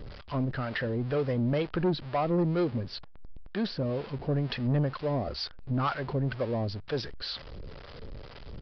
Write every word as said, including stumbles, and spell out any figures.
on the contrary, though they may produce bodily movements, do so according to mnemic laws, not according to the laws of physics.